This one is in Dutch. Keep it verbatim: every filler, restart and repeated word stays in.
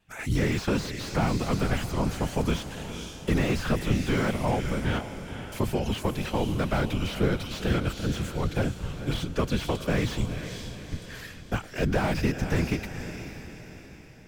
Jezus is staande aan de rechterhand van God, dus ineens gaat een deur open. Ja. Vervolgens wordt hij gewoon naar buiten gesleurd, gestenigd enzovoort. Hè. Dus dat is wat wij zien. Nou, en daar zit, denk ik,